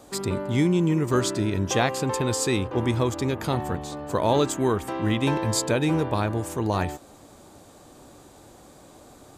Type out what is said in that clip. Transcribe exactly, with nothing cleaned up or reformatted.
Union University in Jackson, Tennessee will be hosting a conference. For all it's worth, reading and studying the Bible for life.